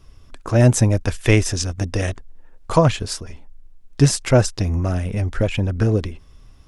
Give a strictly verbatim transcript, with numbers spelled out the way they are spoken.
glancing at the faces of the dead, cautiously, distrusting my impressionability.